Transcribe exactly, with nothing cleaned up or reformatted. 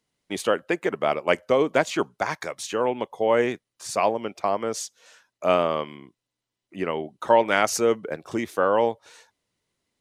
you start thinking about it, like though that's your backups: Gerald McCoy, Solomon Thomas, um, you know, Carl Nassib, and Cleve Farrell.